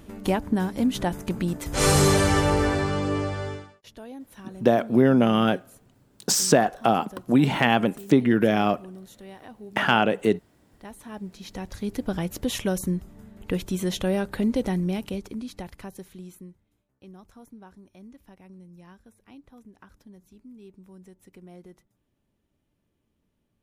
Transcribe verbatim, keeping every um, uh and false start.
Gärtner im Stadtgebiet. That we're not set up. We haven't figured out how to it. Das haben die Stadträte bereits beschlossen. Durch diese Steuer könnte dann mehr Geld in die Stadtkasse fließen. In Nordhausen waren Ende vergangenen Jahres eintausendachthundertsieben Nebenwohnsitze gemeldet.